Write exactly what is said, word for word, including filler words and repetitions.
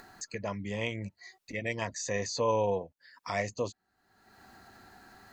que también tienen acceso a estos